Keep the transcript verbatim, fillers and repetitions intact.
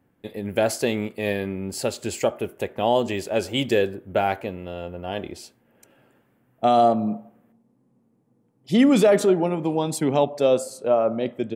investing in such disruptive technologies as he did back in the, the nineties? Um, he was actually one of the ones who helped us uh, make the